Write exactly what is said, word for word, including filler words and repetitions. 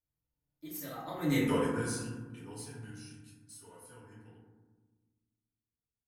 Il sera emmené dans les nazis et l'ancienne Belgique sera fermée pendant